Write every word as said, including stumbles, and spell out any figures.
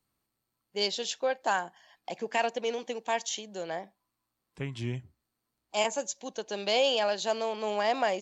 Deixa eu te cortar. É que o cara também não tem um partido, né? Entendi. Essa disputa também, ela já não, não é mais